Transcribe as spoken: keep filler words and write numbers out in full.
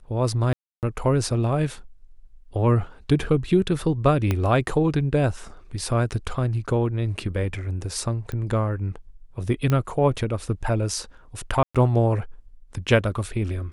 Was my Taurus alive? Or did her beautiful body lie cold in death beside the tiny golden incubator in the sunken garden of the inner courtyard of the palace of Tadormor, the Jeddak of Helium?